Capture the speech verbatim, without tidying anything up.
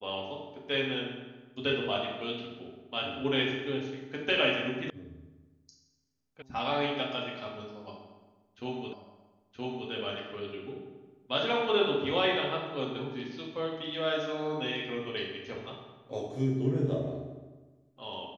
나와서 그때는 무대도 많이 보여주고 많이 음, 오래 숙련할 수 있고 그때가 이제 루피 음, 사 강인가까지 가면서 막 좋은 무 좋은 무대 많이 보여주고 마지막 무대도 비와이랑 하는 거였는데 혹시 슈퍼 비와이 존의 그런 노래 있는데 기억나? 어, 그 노래는 알아. 어